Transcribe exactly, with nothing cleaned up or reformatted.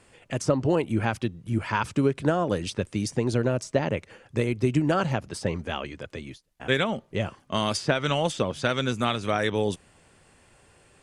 At some point, you have to you have to acknowledge that these things are not static. They they do not have the same value that they used to have. They don't. Yeah. Uh, seven also. Seven is not as valuable as